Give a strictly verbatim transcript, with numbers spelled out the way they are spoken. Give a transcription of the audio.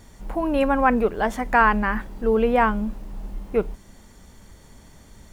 พรุ่งนี้มันวันหยุดราชการนะรู้หรือยังหยุด